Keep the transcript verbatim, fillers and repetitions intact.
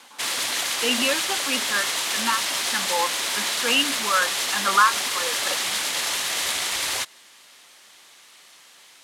The years of research, the magic symbols, the strange words, and the laboratory equipment